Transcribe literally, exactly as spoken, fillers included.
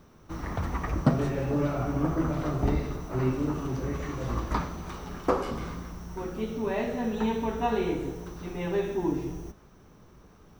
Porque tu és a minha fortaleza e meu refúgio.